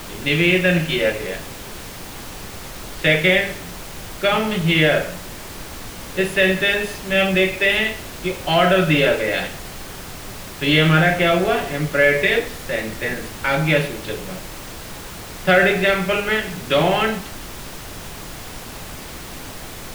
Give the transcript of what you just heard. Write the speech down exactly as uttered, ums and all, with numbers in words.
निवेदन किया गया। Second, come here. इस सेंटेंस में हम देखते हैं कि ऑर्डर दिया गया है, तो ये हमारा क्या हुआ, इम्परेटिव सेंटेंस, आज्ञा सूचक बात। थर्ड एग्जांपल में डोंट